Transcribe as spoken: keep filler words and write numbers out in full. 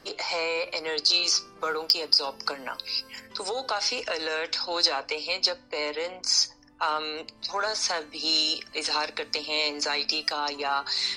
है एनर्जीज बड़ों की एब्जॉर्ब करना, तो वो काफी अलर्ट हो जाते हैं जब पेरेंट्स um, थोड़ा सा भी इजहार करते हैं एंजाइटी का या